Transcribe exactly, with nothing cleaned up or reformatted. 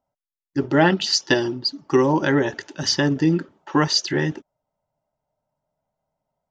The branched stems grow erect, ascending, prostrate